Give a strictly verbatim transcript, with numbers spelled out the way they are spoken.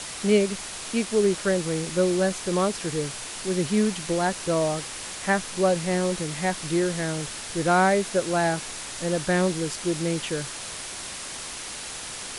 Nig, equally friendly, though less demonstrative, was a huge black dog, half bloodhound and half deerhound, with eyes that laughed and a boundless good nature.